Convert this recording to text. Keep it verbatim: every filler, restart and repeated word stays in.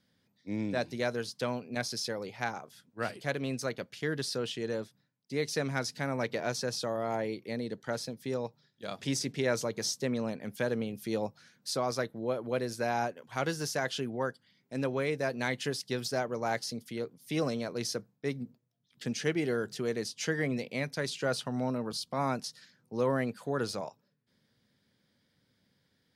mm. that the others don't necessarily have. Right. Ketamine's like a pure dissociative. D X M has kind of like a S S R I antidepressant feel. Yeah. P C P has like a stimulant amphetamine feel. So I was like, what, what is that? How does this actually work? And the way that nitrous gives that relaxing feel, feeling, at least a big contributor to it, is triggering the anti-stress hormonal response, lowering cortisol.